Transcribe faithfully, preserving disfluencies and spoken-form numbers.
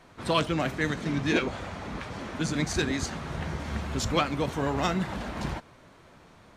It's always been my favorite thing to do, visiting cities. Just go out and go for a run.